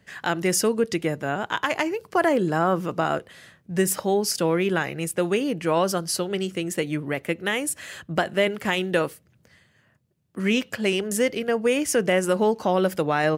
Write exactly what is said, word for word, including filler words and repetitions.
Um, they're so good together. I, I think what I love about this whole storyline is the way it draws on so many things that you recognize, but then kind of reclaims it in a way. So there's the whole Call of the Wild